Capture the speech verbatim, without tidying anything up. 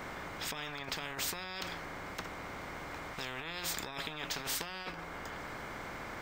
find the entire slab. There it is, locking it to the slab.